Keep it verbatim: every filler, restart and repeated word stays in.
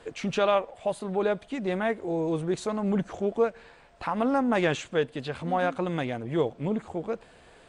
tushunchalar hosil bo'lyaptiki, demak, O'zbekistonda mulk huquqi ta'minlanmagan shu paytgacha, himoya qilinmagan. Yo'q, mulk huquqi